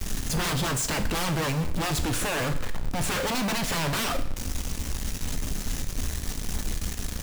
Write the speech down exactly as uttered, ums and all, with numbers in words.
That's why he had stopped gambling years before, before anybody found out.